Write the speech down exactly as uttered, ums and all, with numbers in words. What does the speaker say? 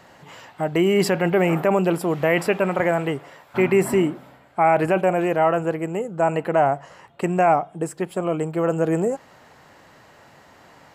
D set అంటే మీకు ఇంతకుముందు తెలుసు డైట్ సెట్ అంటారు కదండి, టీటీసీ ఆ రిజల్ట్ అనేది రావడం జరిగింది. దాన్ని ఇక్కడ కింద డిస్క్రిప్షన్లో లింక్ ఇవ్వడం జరిగింది.